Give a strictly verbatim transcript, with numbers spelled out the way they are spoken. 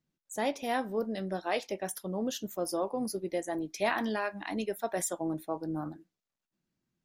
Seither wurden im Bereich der gastronomischen Versorgung sowie der Sanitäranlagen einige Verbesserungen vorgenommen.